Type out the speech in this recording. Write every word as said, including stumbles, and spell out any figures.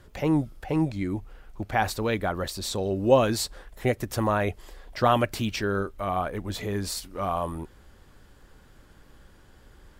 Peng Pengyu, who passed away, God rest his soul, was connected to my drama teacher. Uh, it was his um,